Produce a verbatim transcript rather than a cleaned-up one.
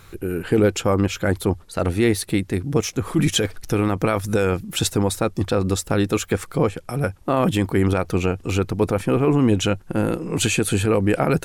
Chylecza, mieszkańcom Starowiejskiej, tych bocznych uliczek, które naprawdę przez ten ostatni czas dostali troszkę w kość, ale no, dziękuję im za to, że, że to potrafią rozumieć, że, że się coś robi, ale